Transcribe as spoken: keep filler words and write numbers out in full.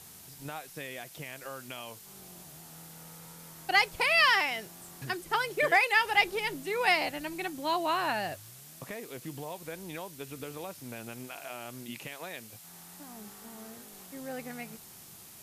not say I can or no. But I can't. I'm telling you right now that I can't do it, and I'm gonna blow up. Okay, if you blow up, then you know there's a, there's a lesson then, and um, you can't land. Oh God, you're really gonna make me.